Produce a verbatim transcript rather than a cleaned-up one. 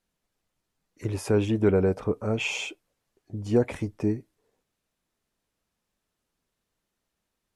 Il s'agit de la lettre H diacritée.